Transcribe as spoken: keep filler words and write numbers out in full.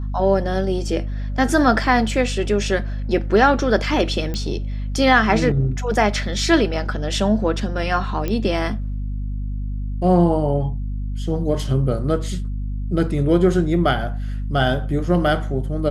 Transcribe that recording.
哦，我能理解。那这么看，确实就是也不要住得太偏僻，尽量还是嗯，住在城市里面，可能生活成本要好一点。哦，生活成本那只那顶多就是你买买，比如说买普通的。